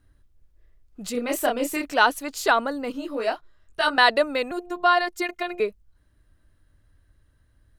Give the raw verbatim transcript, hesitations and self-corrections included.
ਜੇ ਮੈਂ ਸਮੇਂ ਸਿਰ ਕਲਾਸ ਵਿੱਚ ਸ਼ਾਮਲ ਨਹੀਂ ਹੋਇਆ, ਤਾਂ ਮੈਡਮ ਮੈਨੂੰ ਦੁਬਾਰਾ ਝਿੜਕਣਗੇ।